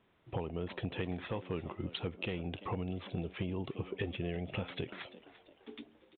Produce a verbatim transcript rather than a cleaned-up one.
Polymers containing sulfone groups have gained prominence in the field of engineering plastics.